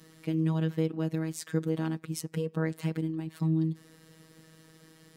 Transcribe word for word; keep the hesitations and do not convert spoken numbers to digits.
a note of it, whether I scribble it on a piece of paper or type it in my phone.